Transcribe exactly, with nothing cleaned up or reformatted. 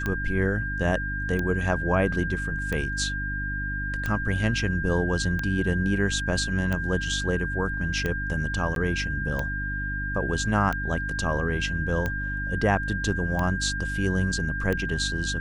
to appear that they would have widely different fates. The Comprehension Bill was indeed a neater specimen of legislative workmanship than the Toleration Bill, but was not, like the Toleration Bill, adapted to the wants, the feelings, and the prejudices of